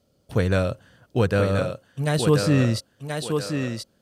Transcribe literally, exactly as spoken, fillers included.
毁了我的，应该说是应该说是